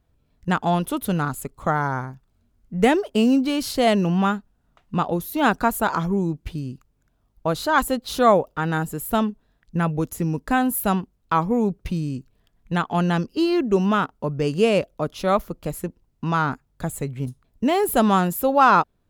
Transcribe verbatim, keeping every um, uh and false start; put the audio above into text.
na ɔntoto na ase koraa. Dem enje hyɛ no ma ma osua akasa ahorow pii. Ɔhyɛ ase kyerɛw anansesam na botimukansam ahorow pii na ɔnam ido ma ɔbɛyɛ ɔkyerɛwfo kɛse ma kasadwin. Ne nsamansewa a